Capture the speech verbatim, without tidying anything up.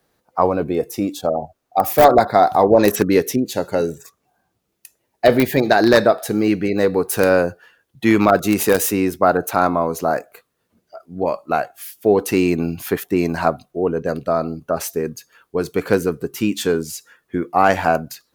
I want to be a teacher. I felt like I, I wanted to be a teacher because everything that led up to me being able to do my G C S Es by the time I was like, what, like fourteen, fifteen, have all of them done, dusted, was because of the teachers who I had